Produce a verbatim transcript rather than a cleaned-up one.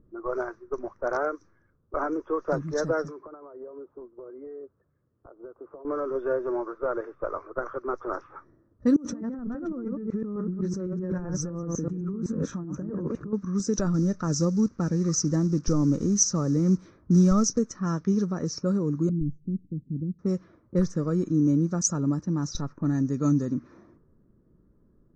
نگان عزیز و محترم و همینطور تسلیت عرض میکنم ایام سوگواری حضرت سامان الحجج امام رضا علیه السلام در خدمتتون هستم. خیلی متشکرم. من آقای دکتر رضایی رزاز، دیروز شانزده اکتبر روز جهانی غذا بود. برای رسیدن به جامعه سالم نیاز به تغییر و اصلاح الگوی مصرف به هدف ارتقای ایمنی و سلامت مصرف کنندگان داریم.